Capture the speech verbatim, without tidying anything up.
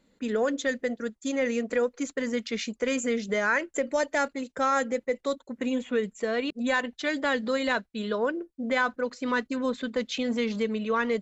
pilon, cel pentru tineri între optsprezece și treizeci de ani, se poate aplica de pe tot cuprinsul țării, iar cel de-al doilea pilon, de aproximativ o sută cincizeci de milioane